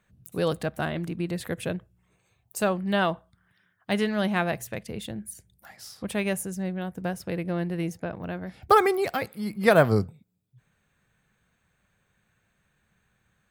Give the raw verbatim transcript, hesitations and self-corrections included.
We looked up the IMDb description. So, no. I didn't really have expectations. Nice. Which I guess is maybe not the best way to go into these, but whatever. But, I mean, you, I, you got to have a...